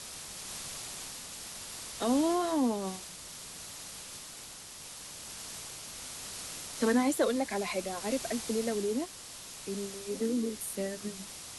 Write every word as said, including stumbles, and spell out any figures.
آه. طَب أنا عايزة أقول لك على حاجة، عارف ألف ليلة وليلة؟ الليل والسما